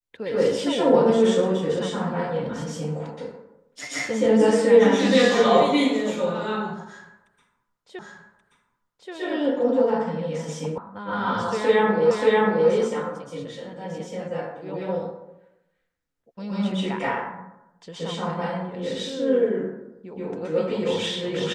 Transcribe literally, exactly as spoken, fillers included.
对，对，其实我那个时候觉得上班也蛮辛苦的。现在虽然是事业毕竟手段嘛，就是工作它肯定也是辛苦。那虽然我虽然我也想晋升，但你现在不用不用去赶，这上班也是有得必有失，有